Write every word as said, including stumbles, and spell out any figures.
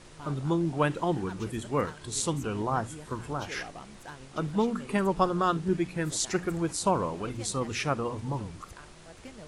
and Mung went onward with his work to sunder life from flesh. And Mung came upon a man who became stricken with sorrow when he saw the shadow of Mung.